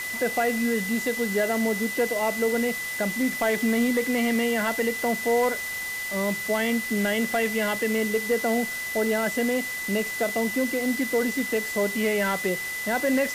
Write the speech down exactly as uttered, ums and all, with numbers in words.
पे five USD से कुछ ज़्यादा मौजूद थे, तो आप लोगों ने कंप्लीट फाइव नहीं लिखने हैं। मैं यहाँ पे लिखता हूँ फोर पॉइंट नाइन फाइव, यहाँ पे मैं लिख देता हूँ और यहाँ से मैं नेक्स्ट करता हूँ, क्योंकि इनकी थोड़ी सी टेक्स्ट होती है यहाँ पे यहाँ पे नेक्स्ट